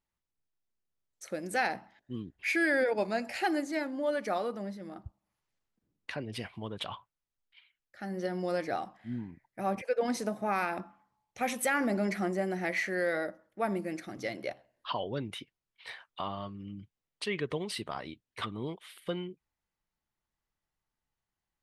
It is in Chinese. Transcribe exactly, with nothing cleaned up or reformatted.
存在，嗯，是我们看得见、摸得着的东西吗？看得见摸得着。看得见、摸得着。嗯，然后这个东西的话，它是家里面更常见的，还是外面更常见一点？好问题。嗯，这个东西吧，也可能分